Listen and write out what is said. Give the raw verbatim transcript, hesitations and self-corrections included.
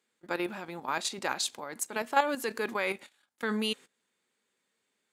everybody having washy dashboards, but I thought it was a good way for me